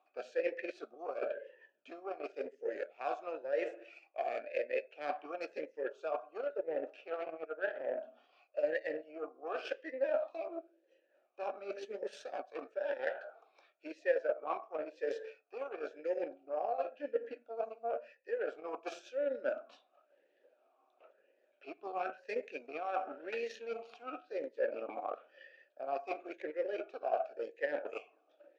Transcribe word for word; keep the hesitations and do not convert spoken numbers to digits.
the same piece of wood do anything for you. It has no life, um, and it can't do anything for itself. You're the one carrying it around, and, and you're worshiping that thing? That makes no sense. In fact, he says at one point, he says, there is no knowledge in the people anymore. There is no discernment. People aren't thinking. They aren't reasoning through things anymore. And I think we can relate to that today, can't we?